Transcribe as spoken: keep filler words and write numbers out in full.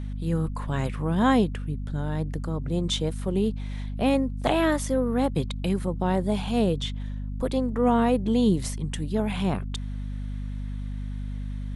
"You're quite right," replied the goblin cheerfully, "and there's a rabbit over by the hedge, putting dried leaves into your hat."